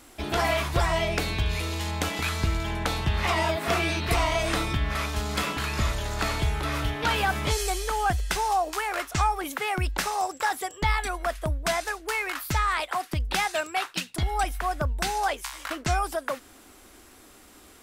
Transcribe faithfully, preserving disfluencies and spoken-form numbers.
Play, play, every day. Way up in the North Pole, where it's always very cold. Doesn't matter what the weather, we're inside all together, making toys for the boys and girls of the